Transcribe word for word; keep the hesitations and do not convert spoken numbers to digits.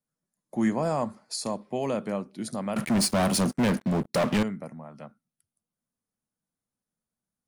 Kui vaja, saab poole pealt üsna märkimisväärselt meelt muuta ja ümber mõelda.